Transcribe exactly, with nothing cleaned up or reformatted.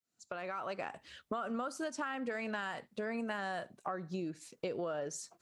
But I got like a, well, and most of the time during that, during that, our youth, it was